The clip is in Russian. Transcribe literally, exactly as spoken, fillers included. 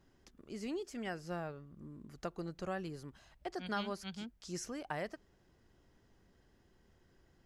извините меня за такой натурализм, этот uh-huh, навоз uh-huh. кислый, а этот